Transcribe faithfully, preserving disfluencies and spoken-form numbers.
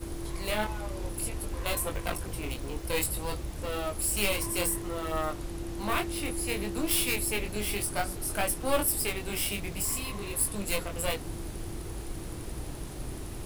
для всех, кто появляется на британском телевидении. То есть вот э, все, естественно, матчи, все ведущие, все ведущие Sky Sports, все ведущие би би си были в студиях обязательно.